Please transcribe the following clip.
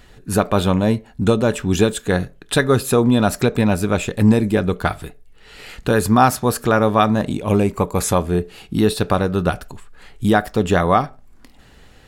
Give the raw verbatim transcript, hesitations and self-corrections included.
zaparzonej dodać łyżeczkę czegoś, co u mnie na sklepie nazywa się energia do kawy. To jest masło sklarowane i olej kokosowy i jeszcze parę dodatków. Jak to działa?